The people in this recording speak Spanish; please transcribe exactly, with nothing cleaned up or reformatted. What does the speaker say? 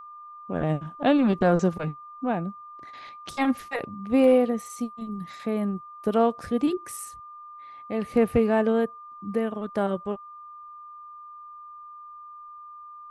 Bueno, el invitado se fue. Bueno, ¿quién fue Vercingetorix, el jefe galo de- derrotado por